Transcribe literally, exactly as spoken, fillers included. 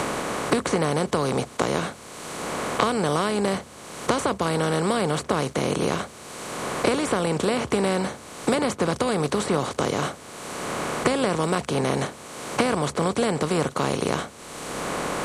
yksinäinen toimittaja. Anne Laine, tasapainoinen mainostaiteilija. Elisa Lind-Lehtinen, menestyvä toimitusjohtaja. Tellervo Mäkinen, hermostunut lentovirkailija.